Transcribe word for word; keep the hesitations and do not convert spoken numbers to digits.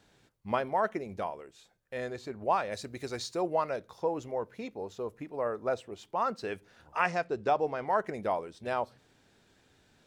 my marketing dollars. And they said, why? I said, because I still want to close more people. So if people are less responsive, I have to double my marketing dollars. Now,